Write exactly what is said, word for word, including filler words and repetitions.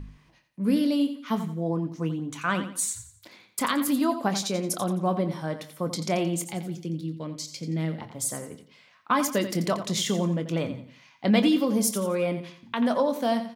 really have worn green tights? To answer your questions on Robinhood for today's Everything You Wanted to Know episode, I spoke to Doctor Sean McGlynn, a medieval historian and the author